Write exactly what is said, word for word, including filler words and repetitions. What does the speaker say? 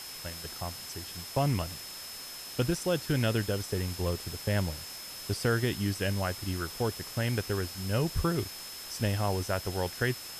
claimed the compensation fund money. But this led to another devastating blow to the family. The surrogate used the N Y P D report to claim that there was no proof Snehal was at the World Trade